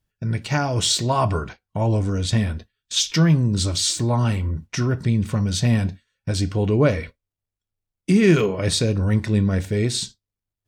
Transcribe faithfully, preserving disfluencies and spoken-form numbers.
and the cow slobbered all over his hand, strings of slime dripping from his hand as he pulled away. "Ew," I said, wrinkling my face.